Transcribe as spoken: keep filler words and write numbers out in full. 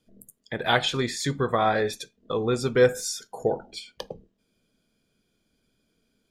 and actually supervised Elizabeth's court.